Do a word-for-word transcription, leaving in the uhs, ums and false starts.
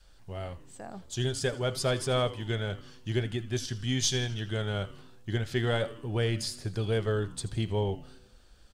Wow. So. So you're gonna set websites up. You're gonna you're gonna get distribution. You're gonna you're gonna figure out ways to deliver to people